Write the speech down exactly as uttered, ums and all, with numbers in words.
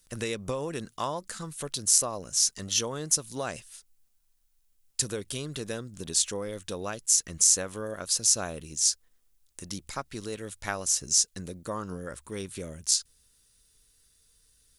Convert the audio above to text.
And they abode in all comfort and solace and joyance of life, till there came to them the destroyer of delights and severer of societies, the depopulator of palaces and the garnerer of graveyards.